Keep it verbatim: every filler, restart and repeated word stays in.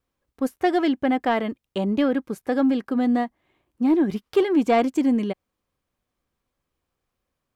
പുസ്തകവിൽപ്പനക്കാരൻ എൻറെ ഒരു പുസ്തകം വിൽക്കുമെന്ന് ഞാൻ ഒരിക്കലും വിചാരിച്ചിരുന്നില്ല.